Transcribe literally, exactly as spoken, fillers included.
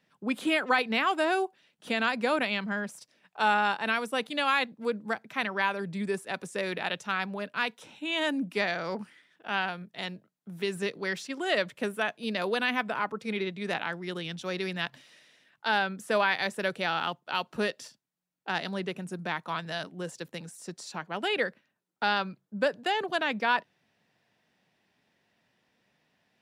We can't right now, though. Cannot go to Amherst. Uh, and I was like, you know, I would r- kind of rather do this episode at a time when I can go um, and visit where she lived. Because, that, you know, when I have the opportunity to do that, I really enjoy doing that. Um, so I, I said, okay, I'll I'll put uh, Emily Dickinson back on the list of things to, to talk about later. Um, but then when I got